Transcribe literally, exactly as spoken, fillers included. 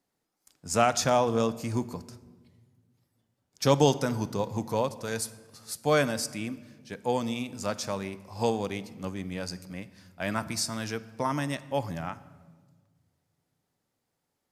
začal veľký hukot. Čo bol ten hukot? To je spojené s tým, že oni začali hovoriť novými jazykmi a je napísané, že plamene ohňa